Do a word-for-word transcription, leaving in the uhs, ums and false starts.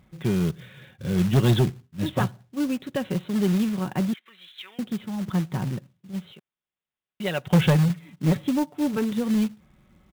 euh, euh, du réseau, n'est-ce C'est pas ça. Oui, oui, tout à fait. Ce sont des livres à disposition qui sont empruntables, bien sûr. Et à la prochaine. Merci beaucoup. Bonne journée.